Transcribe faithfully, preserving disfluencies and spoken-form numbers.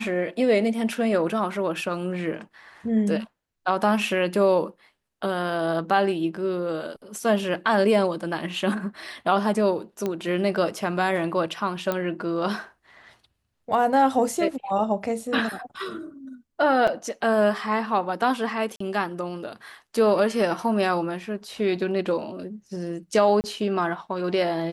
时因为那天春游正好是我生日，对，嗯，然后当时就呃班里一个算是暗恋我的男生，然后他就组织那个全班人给我唱生日歌。哇，那好幸福啊，好开心呐！呃，这呃还好吧，当时还挺感动的。就而且后面我们是去就那种就是郊区嘛，然后有点